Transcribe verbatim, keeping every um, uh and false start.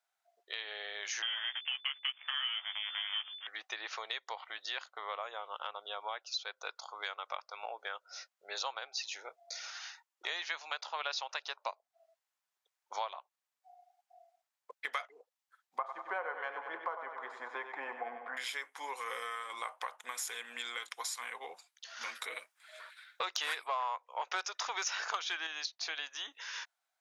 Et je lui téléphoner pour lui dire que voilà, il y a un, un ami à moi qui souhaite trouver un appartement ou bien une maison même si tu veux. Et je vais vous mettre en relation, t'inquiète pas. Voilà. Ok, bah, bah super, mais n'oublie pas de préciser que mon budget pour euh, l'appartement c'est mille trois cents euros. Donc. Euh... Ok, bah, on peut te trouver ça comme je te l'ai dit.